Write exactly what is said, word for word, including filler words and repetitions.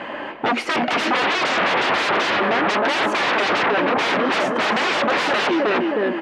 Yüksek düşmanlar,